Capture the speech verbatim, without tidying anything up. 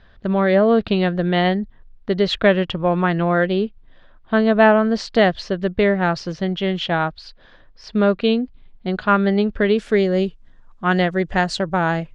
the more ill-looking of the men, the discreditable minority, hung about on the steps of the beer-houses and gin-shops, smoking and commenting pretty freely on every passer-by.